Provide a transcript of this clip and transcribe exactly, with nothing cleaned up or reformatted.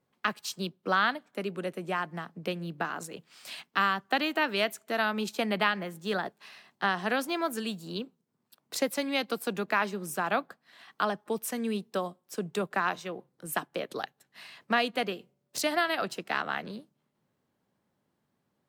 akční plán, který budete dělat na denní bázi. A tady je ta věc, která vám ještě nedá nezdílet. Hrozně moc lidí přeceňuje to, co dokážou za rok, ale podceňují to, co dokážou za pět let. Mají tedy přehnané očekávání,